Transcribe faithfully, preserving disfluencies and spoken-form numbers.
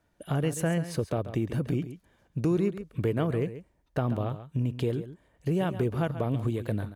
ᱟᱨᱮᱥᱟᱭ ᱥᱚᱛᱟᱵᱫᱤ ᱫᱷᱟᱹᱵᱤᱡ ᱫᱩᱨᱤᱵᱽ ᱵᱮᱱᱟᱣ ᱨᱮ ᱛᱟᱸᱵᱟ, ᱱᱤᱠᱮᱞ ᱨᱮᱭᱟᱜ ᱵᱮᱵᱷᱟᱨ ᱵᱟᱝ ᱦᱩᱭ ᱟᱠᱟᱱᱟ ᱾